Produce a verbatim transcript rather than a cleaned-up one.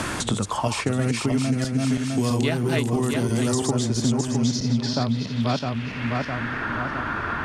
to the cost-sharing agreement. Well, yeah, I, yeah, yeah, forces in